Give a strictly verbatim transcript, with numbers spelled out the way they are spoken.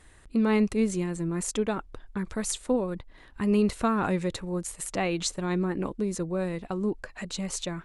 In my enthusiasm, I stood up. I pressed forward. I leaned far over towards the stage that I might not lose a word, a look, a gesture.